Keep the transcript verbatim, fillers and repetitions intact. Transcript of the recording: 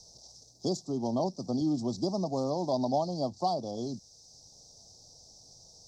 History will note that the news was given the world on the morning of Friday,